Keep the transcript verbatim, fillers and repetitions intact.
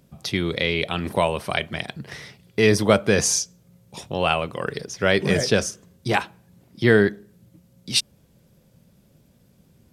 to a unqualified man is what this whole allegory is, right? right. It's just, yeah, you're,